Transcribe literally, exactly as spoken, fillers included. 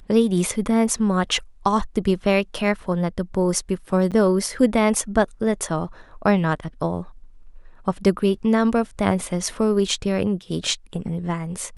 Ladies who dance much ought to be very careful not to boast before those who dance but little or not at all, of the great number of dances for which they are engaged in advance.